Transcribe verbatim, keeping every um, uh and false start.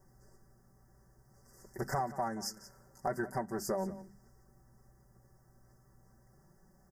the confines of your comfort zone.